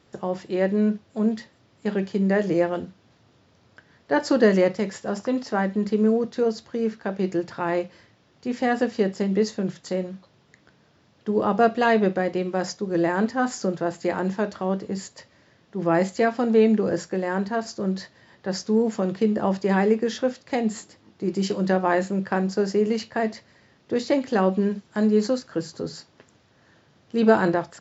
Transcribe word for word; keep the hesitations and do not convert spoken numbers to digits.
auf Erden und ihre Kinder lehren. Dazu der Lehrtext aus dem zweiten Timotheusbrief, Kapitel drei, die Verse vierzehn bis fünfzehn. Du aber bleibe bei dem, was du gelernt hast und was dir anvertraut ist. Du weißt ja, von wem du es gelernt hast und dass du von Kind auf die Heilige Schrift kennst, die dich unterweisen kann zur Seligkeit durch den Glauben an Jesus Christus. Liebe Andachtsgäste,